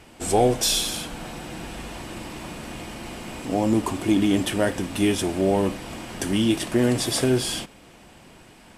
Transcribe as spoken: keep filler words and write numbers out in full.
Vault. All new completely interactive Gears of War three experience, it says.